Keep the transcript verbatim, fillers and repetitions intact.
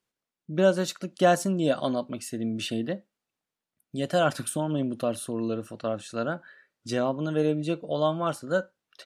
biraz açıklık gelsin diye anlatmak istediğim bir şeydi. Yeter artık, sormayın bu tarz soruları fotoğrafçılara. Cevabını verebilecek olan varsa da